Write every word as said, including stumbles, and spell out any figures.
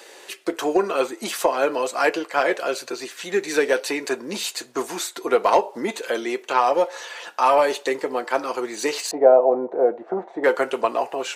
Ich betone, also ich vor allem aus Eitelkeit, also dass ich viele dieser Jahrzehnte nicht bewusst oder überhaupt miterlebt habe. Aber ich denke, man kann auch über die sechziger und äh, die fünfziger könnte man auch noch